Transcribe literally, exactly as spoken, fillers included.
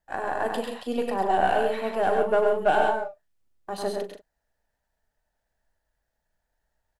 اجي احكي لك على اي حاجه اول باول بقى عشان